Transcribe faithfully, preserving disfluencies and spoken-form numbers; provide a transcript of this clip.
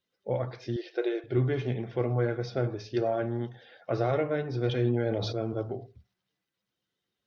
O akcích tedy průběžně informuje ve svém vysílání a zároveň zveřejňuje na svém webu.